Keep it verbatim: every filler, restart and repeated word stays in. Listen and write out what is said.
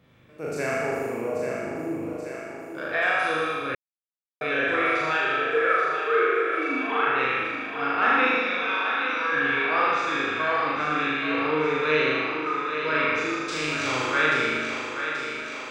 The temple for the temple for the temple. Uh, absolutely. We had a great time. We had a great time. Today. Uh, I may be for you. Obviously, we're probably coming to be a little bit late. Like two things already.